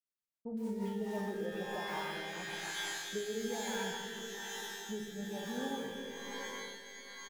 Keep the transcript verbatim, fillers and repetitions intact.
พรุ่งนี้เราดูเอกสารนะรู้หรือยังหยุดเรียนด้วย